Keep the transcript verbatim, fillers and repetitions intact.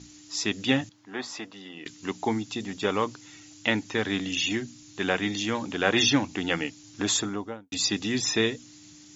C'est bien le C D I, le comité de dialogue interreligieux de la religion de la région de Niamey. Le slogan du C D I, c'est